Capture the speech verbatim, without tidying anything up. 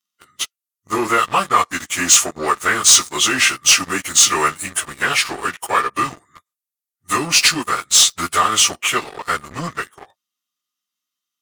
And though that might not be the case for more advanced civilizations who may consider an incoming asteroid quite a boon, those two events, the Dinosaur Killer and the Moonmaker,